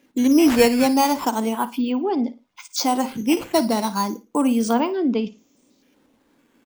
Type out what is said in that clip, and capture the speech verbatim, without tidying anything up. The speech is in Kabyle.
Lmizirya mi ara teɣli ɣef yiwen, tettara-t di lfad arɣal, ur yeẓri anda yeffeɣ.